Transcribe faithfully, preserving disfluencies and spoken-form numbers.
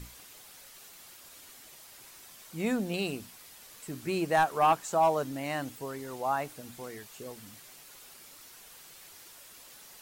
You need to be that rock-solid man for your wife and for your children.